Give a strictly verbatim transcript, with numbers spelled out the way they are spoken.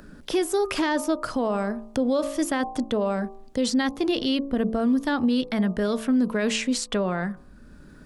Kizzle, Kazzle, Core, the wolf is at the door. There's nothing to eat but a bone without meat and a bill from the grocery store.